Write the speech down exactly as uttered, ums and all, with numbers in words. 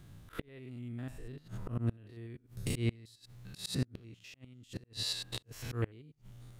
creating a method, what I'm going to do is simply change this to three.